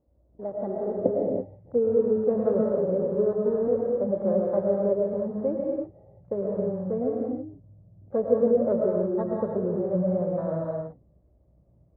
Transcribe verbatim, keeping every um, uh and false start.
La salud, the journalist will be and address by the Excellency, President of the Republic of the Union of Myanmar.